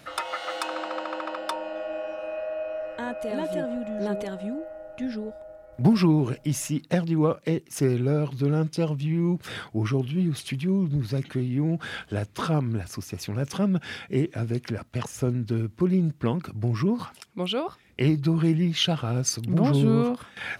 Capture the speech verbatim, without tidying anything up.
L'interview du, L'interview du jour. Bonjour, ici Erdiwa et c'est l'heure de l'interview. Aujourd'hui au studio, nous accueillons la Tram, l'association La Tram, et avec la personne de Pauline Planck. Bonjour. Bonjour. Et d'Aurélie Charras. Bonjour. Bonjour.